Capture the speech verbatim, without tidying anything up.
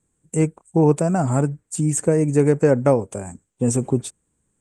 एक वो होता है ना, हर चीज का एक जगह पे अड्डा होता है, जैसे कुछ